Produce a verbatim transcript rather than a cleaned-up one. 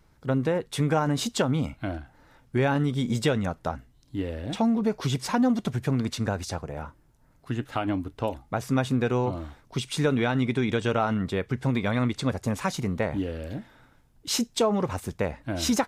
그런데 증가하는 시점이 예. 외환위기 이전이었던 예. 천구백구십사 년부터 불평등이 증가하기 시작을 해요. 구십사 년부터? 말씀하신 대로 어. 구십칠 년 외환위기도 이러저러한 이제 불평등 영향을 미친 것 자체는 사실인데 예. 시점으로 봤을 때 예. 시작